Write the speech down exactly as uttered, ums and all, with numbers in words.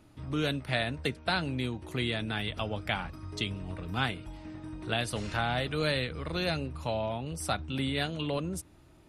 เบือนแผนติดตั้งนิวเคลียร์ในอวกาศจริงหรือไม่และส่งท้ายด้วยเรื่องของสัตว์เลี้ยงล้น